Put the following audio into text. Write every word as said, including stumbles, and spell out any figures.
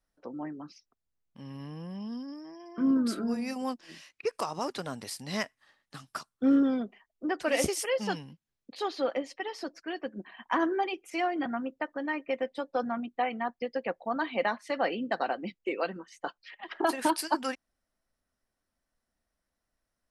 と思います。うーん、うんうん。そういうもん、結構アバウトなんですね。なんか、うん。だからエトリセツ、スプレッソ、うん、そうそう、エスプレッソ作るときも、あんまり強いの飲みたくないけど、ちょっと飲みたいなっていうときは、粉減らせばいいんだからねって言われました。それ普通のドリ